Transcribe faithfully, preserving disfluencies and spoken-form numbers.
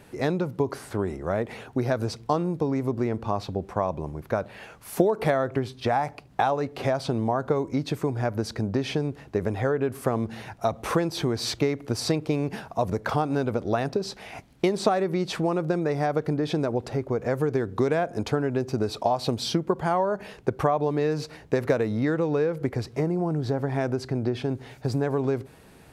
End of book three, right? We have this unbelievably impossible problem. We've got four characters, Jack, Allie, Cass, and Marco, each of whom have this condition they've inherited from a prince who escaped the sinking of the continent of Atlantis. Inside of each one of them, they have a condition that will take whatever they're good at and turn it into this awesome superpower. The problem is they've got a year to live because anyone who's ever had this condition has never lived